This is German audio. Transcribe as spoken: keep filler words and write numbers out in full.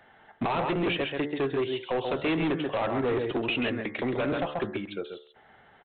Martin beschäftigte sich außerdem mit Fragen der historischen Entwicklung seines Fachgebietes.